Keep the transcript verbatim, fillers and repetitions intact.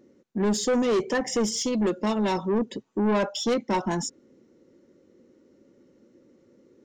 Le sommet est accessible par la route ou à pied par un